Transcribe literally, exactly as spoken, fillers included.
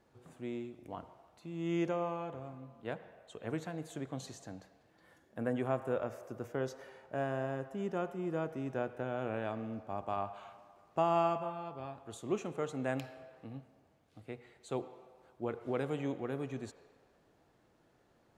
three, one. Yeah? So every time needs to be consistent. And then you have the after the first uh, resolution first, and then mm-hmm. Okay. So what, whatever you whatever you decide.